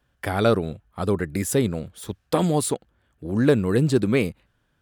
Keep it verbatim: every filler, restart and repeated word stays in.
கலரும் அதோட டிசைனும் சுத்த மோசம். உள்ள நுழைஞ்சதுமே